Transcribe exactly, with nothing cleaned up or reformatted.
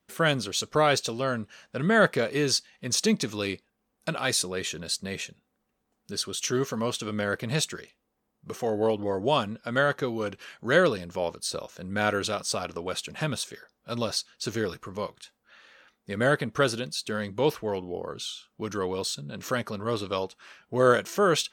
Friends are surprised to learn that America is instinctively an isolationist nation. This was true for most of American history. Before World War One, America would rarely involve itself in matters outside of the Western Hemisphere, unless severely provoked. The American presidents during both World Wars, Woodrow Wilson and Franklin Roosevelt, were at first